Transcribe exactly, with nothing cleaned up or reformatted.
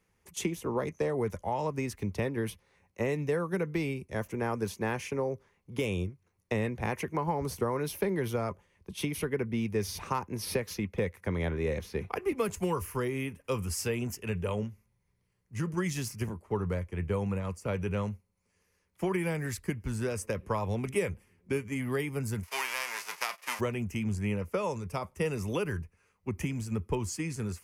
The Chiefs are right there with all of these contenders, and they're going to be, after now this national game, and Patrick Mahomes throwing his fingers up, the Chiefs are going to be this hot and sexy pick coming out of the A F C. I'd be much more afraid of the Saints in a dome. Drew Brees is a different quarterback in a dome and outside the dome. 49ers could possess that problem. Again, the, the Ravens and 49ers, the top two running teams in the N F L, and the top ten is littered with teams in the postseason as